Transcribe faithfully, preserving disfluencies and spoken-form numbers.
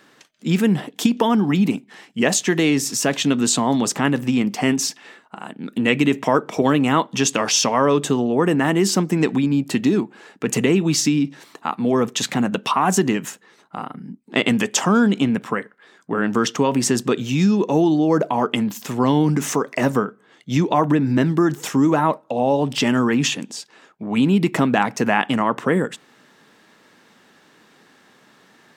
Even keep on reading. Yesterday's section of the psalm was kind of the intense uh, negative part, pouring out just our sorrow to the Lord, and that is something that we need to do. But today we see uh, more of just kind of the positive um, and the turn in the prayer, where in verse twelve he says, "But you, O Lord, are enthroned forever. You are remembered throughout all generations." We need to come back to that in our prayers.